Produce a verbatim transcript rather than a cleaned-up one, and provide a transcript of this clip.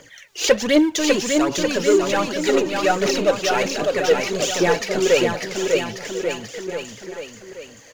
Llyfryn dwyieithog i gyflwyno cyflwynion y Llywodraeth ar gyfer Diwylliant Cymreig.